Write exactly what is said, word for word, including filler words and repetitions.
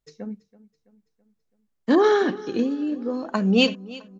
Ah, Igor, amigo.